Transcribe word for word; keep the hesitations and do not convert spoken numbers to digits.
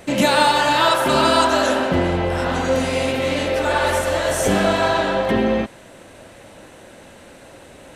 God our Father, I believe in Christ the Son.